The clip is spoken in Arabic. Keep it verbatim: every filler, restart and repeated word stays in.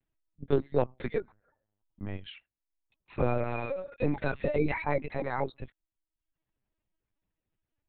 بالظبط كده. ماشي. فانت في اي حاجة تانية عاوز